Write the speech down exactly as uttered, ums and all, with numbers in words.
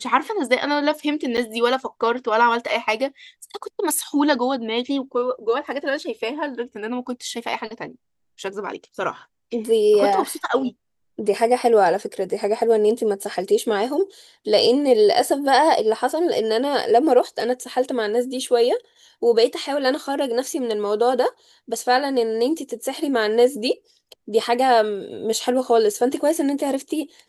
مش عارفة أنا إزاي أنا ولا فهمت الناس دي ولا فكّرت ولا عملت أي حاجة، بس أنا كنت مسحولة جوّه دماغي وجو جوّه الحاجات اللي أنا شايفاها، لدرجة إن أنا ما كنتش شايفة أي حاجة تانية، مش هاكذب عليكِ بصراحة، دي فكنت مبسوطة أوي. دي حاجة حلوة على فكرة، دي حاجة حلوة ان انتي ما اتسحلتيش معاهم. لان للأسف بقى اللي حصل ان انا لما رحت انا اتسحلت مع الناس دي شوية، وبقيت احاول انا اخرج نفسي من الموضوع ده. بس فعلا ان انتي تتسحلي مع الناس دي، دي حاجة م- مش حلوة خالص. فانت كويس ان انتي عرفتي